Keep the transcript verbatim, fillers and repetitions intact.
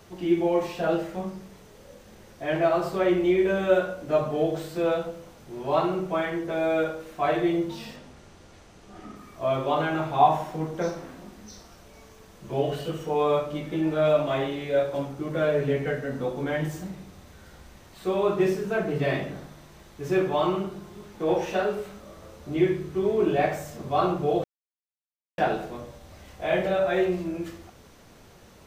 keyboard shelf, and also I need uh, the box uh, one point five inch or one and a half foot box for keeping uh, my uh, computer related documents. So this is the design. This is one top shelf, need two legs, one box shelf, and uh, I